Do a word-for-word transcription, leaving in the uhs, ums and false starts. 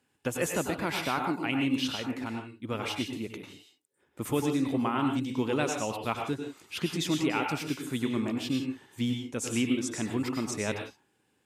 Dass Esther Becker stark und einnehmend schreiben kann, überrascht nicht wirklich. Bevor sie den Roman Wie die Gorillas rausbrachte, schrieb sie schon Theaterstücke für junge Menschen wie Das Leben ist kein Wunschkonzert